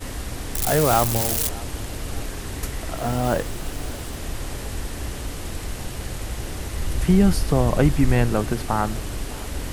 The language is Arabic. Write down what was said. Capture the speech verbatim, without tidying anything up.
ايوه يا عم هو. آه في يا اسطى اي بي مان لو تسمع عنه.